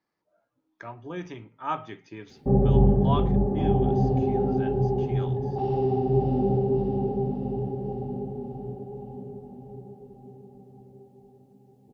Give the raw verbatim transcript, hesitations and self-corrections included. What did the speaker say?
Completing objectives will unlock new skins and skills.